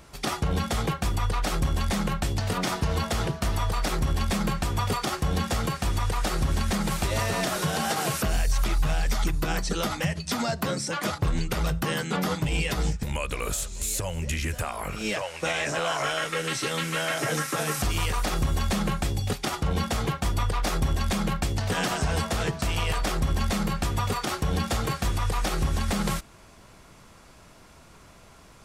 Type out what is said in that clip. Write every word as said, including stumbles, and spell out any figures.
Ela mete uma dança com a bunda batendo palminha. Módulos som digital. Vai rolar no chão na raspadinha. Na raspadinha.